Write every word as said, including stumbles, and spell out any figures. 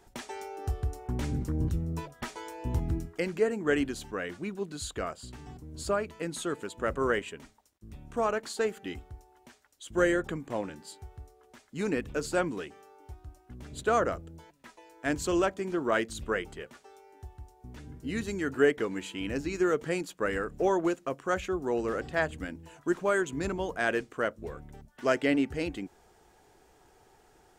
In getting ready to spray, we will discuss site and surface preparation, product safety, sprayer components, unit assembly, startup, and selecting the right spray tip. Using your Graco machine as either a paint sprayer or with a pressure roller attachment requires minimal added prep work. Like any painting,